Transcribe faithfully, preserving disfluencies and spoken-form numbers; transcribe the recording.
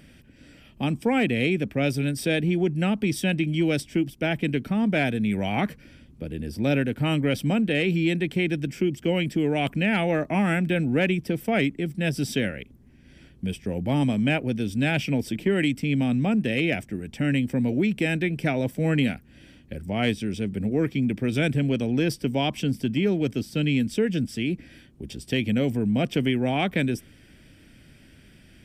On Friday, the president said he would not be sending U S troops back into combat in Iraq, but in his letter to Congress Monday, he indicated the troops going to Iraq now are armed and ready to fight if necessary. Mister Obama met with his national security team on Monday after returning from a weekend in California. Advisors have been working to present him with a list of options to deal with the Sunni insurgency, which has taken over much of Iraq and is